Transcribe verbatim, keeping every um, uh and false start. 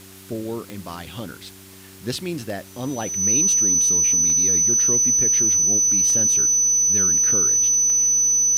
for and by hunters. This means that unlike mainstream social media, your trophy pictures won't be censored. They're encouraged.